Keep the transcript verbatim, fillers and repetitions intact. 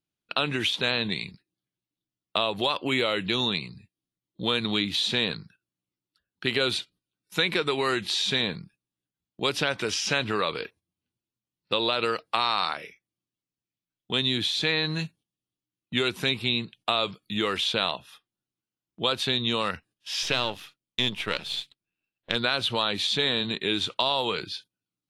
understanding of what we are doing when we sin. Because think of the word sin. What's at the center of it? The letter I. When you sin, you're thinking of yourself. What's in your self-interest? And that's why sin is always